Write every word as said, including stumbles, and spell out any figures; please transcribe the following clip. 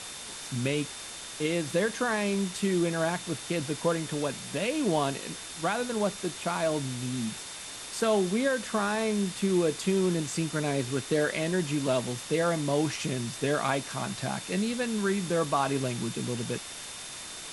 make is they're trying to interact with kids according to what they want rather than what the child needs. So we are trying to attune and synchronize with their energy levels, their emotions, their eye contact, and even read their body language a little bit.